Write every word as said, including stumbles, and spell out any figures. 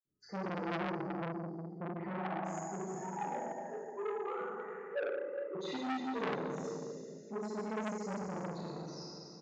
Choose words, it's because it's important to us.